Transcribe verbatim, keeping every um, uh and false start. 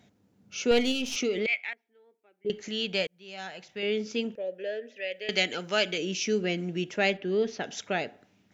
surely should let us know publicly that they are experiencing problems rather than avoid the issue when we try to subscribe.